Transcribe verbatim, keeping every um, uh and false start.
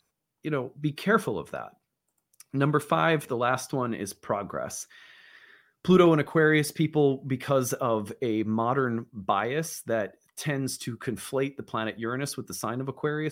you know, be careful of that. Number five, the last one, is progress. Pluto and Aquarius people, because of a modern bias that tends to conflate the planet Uranus with the sign of Aquarius,